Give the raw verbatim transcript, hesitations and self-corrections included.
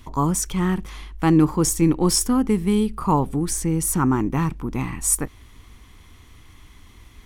آغاز کرد و نخستین استاد وی کاووس سمندر بوده است.